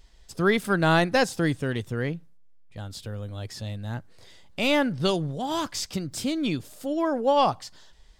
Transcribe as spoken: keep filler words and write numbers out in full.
Three for nine. That's three thirty-three. John Sterling likes saying that. And the walks continue. Four walks.